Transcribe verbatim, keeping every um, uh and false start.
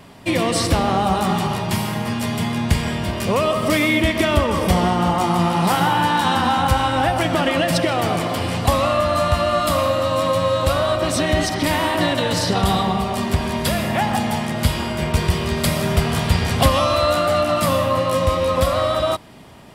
Your star, oh, free to go far. Everybody, let's go. Oh, this is Canada's song.